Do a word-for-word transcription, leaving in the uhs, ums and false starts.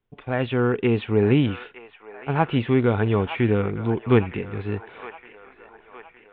pleasure is relief。那他提出一个很有趣的论论点，就是